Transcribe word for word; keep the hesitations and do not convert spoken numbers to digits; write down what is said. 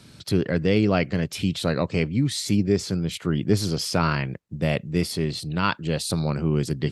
to, are they like going to teach like, okay, if you see this in the street, this is a sign that this is not just someone who is addicted